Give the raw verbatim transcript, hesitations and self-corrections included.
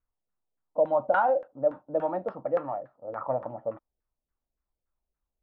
Como tal, de, de momento superior no es, las cosas como son.